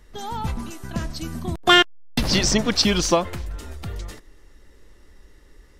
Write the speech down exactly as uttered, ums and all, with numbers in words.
Cinco tiros só.